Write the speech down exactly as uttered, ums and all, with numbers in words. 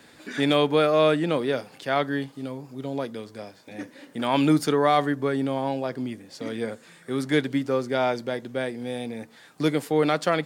You know, but, uh, you know, yeah, Calgary, you know, we don't like those guys. And, you know, I'm new to the rivalry, but, you know, I don't like them either. So, yeah, it was good to beat those guys back-to-back, man, and looking forward, not trying to